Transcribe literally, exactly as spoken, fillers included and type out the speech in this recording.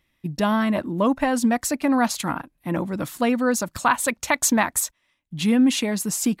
We dine at Lopez Mexican Restaurant, and over the flavors of classic Tex-Mex, Jim shares the secret